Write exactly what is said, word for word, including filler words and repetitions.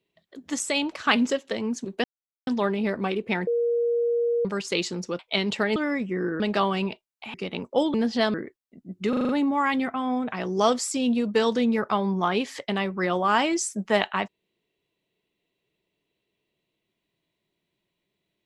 the same kinds of things we've been learning here at Mighty Parent conversations with and turning you're going, getting old in them, doing more on your own. I love seeing you building your own life. And I realize that I've